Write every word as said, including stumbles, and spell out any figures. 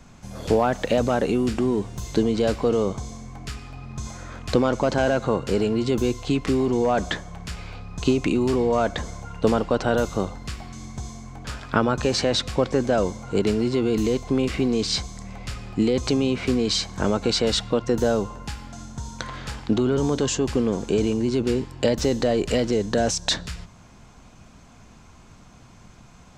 What ever you do, তুমি যা করো। তোমার কথা রাখো, এর ইংরেজি হবে keep your word. Keep your word, তোমার কথা রাখো। আমাকে শেষ করতে দাও, এর ইংরেজি হবে let me finish. Let me finish, আমাকে শেষ করতে দাও। ধুলোর মতো শুকনো, এর ইংরেজি হবে as a die as a dust.